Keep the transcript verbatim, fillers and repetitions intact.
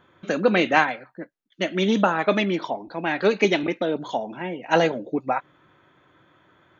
เติมก็ไม่ได้ ก เนี่ยมินิบาร์ก็ไม่มีของเข้ามา ก็ ก็ยังไม่เติมของให้ อะไรของคุณวะ?